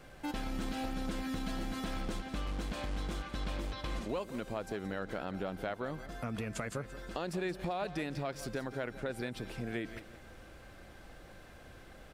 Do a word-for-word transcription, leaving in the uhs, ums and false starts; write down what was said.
Welcome to Pod Save America. I'm John Favreau. I'm Dan Pfeiffer. On today's pod, Dan talks to Democratic presidential candidate